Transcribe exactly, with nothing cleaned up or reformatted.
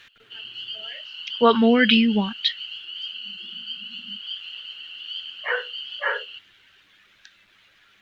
What more do you want?